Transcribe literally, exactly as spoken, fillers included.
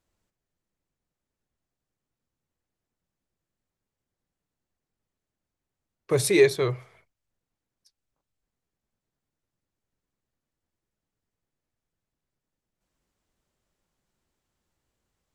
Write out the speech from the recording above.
Pues sí, eso.